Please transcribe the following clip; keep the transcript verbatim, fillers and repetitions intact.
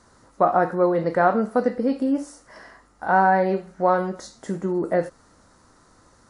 what I grow in the garden for the piggies. I want to do a